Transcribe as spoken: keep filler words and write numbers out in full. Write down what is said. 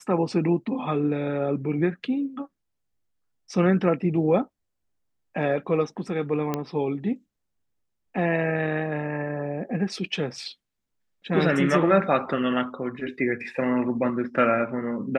stavo seduto al, al Burger King, sono entrati due eh, con la scusa che volevano soldi eh, ed è successo. Cioè, nel Scusami, ma senso come hai fatto a non accorgerti che ti stavano rubando il telefono?